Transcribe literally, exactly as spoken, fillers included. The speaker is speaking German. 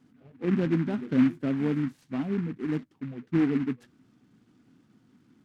Unter dem Dachfenster wurden zwei mit Elektromotoren betriebene